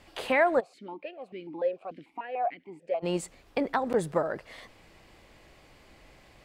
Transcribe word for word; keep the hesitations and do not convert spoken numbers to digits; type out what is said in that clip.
Careless smoking is being blamed for the fire at this Denny's in Eldersburg.